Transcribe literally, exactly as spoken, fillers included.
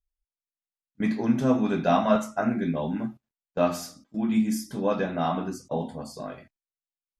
Mitunter wurde damals angenommen, dass Polyhistor der Name des Autors sei.